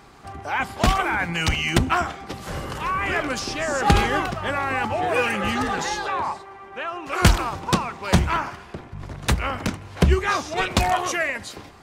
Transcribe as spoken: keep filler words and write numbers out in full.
I thought I knew you. Uh, I am the sheriff here, and I am ordering you to stop. They'll learn the hard way. Uh, uh, you got one more chance.